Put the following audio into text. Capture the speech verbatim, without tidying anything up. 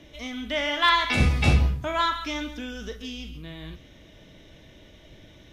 In daylight, rocking through the evening.